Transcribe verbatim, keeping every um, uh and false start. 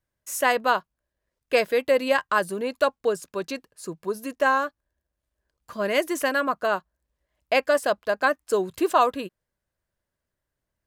सायबा, कॅफेटेरिया आजूनय तो पचपचीत सूपूच दिता? खरेंच दिसना म्हाका. एका सप्तकांत चवथी फावट ही.